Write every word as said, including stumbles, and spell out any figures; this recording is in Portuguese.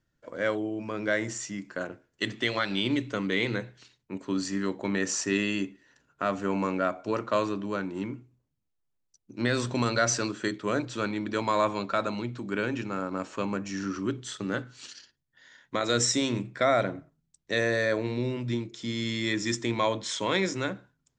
É o mangá em si, cara. Ele tem um anime também, né? Inclusive, eu comecei a ver o mangá por causa do anime. Mesmo com o mangá sendo feito antes, o anime deu uma alavancada muito grande na, na fama de Jujutsu, né? Mas assim, cara, é um mundo em que existem maldições, né?